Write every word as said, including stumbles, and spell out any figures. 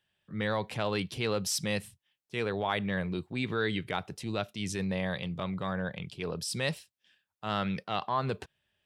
Merrill Kelly, Caleb Smith, Taylor Widener, and Luke Weaver. You've got the two lefties in there in Bumgarner and Caleb Smith. Um, uh, on the